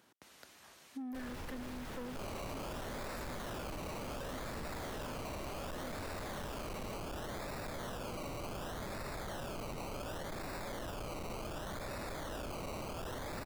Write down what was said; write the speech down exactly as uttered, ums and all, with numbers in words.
Na kan dawn.